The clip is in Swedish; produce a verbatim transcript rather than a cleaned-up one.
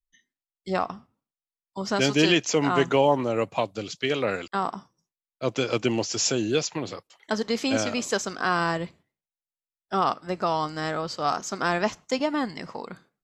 Ja. Och sen det, så det är typ, lite som ja. veganer och paddelspelare. Ja. Att det, att det måste sägas på något sätt. Alltså det finns äh. ju vissa som är ja, veganer och så, som är vettiga människor.